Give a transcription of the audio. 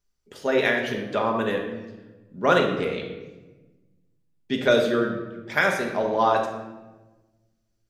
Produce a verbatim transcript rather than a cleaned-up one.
play action dominant running game because you're passing a lot